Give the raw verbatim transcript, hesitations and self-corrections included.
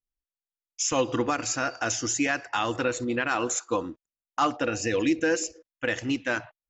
Sol trobar-se associat a altres minerals com: altres zeolites, prehnita.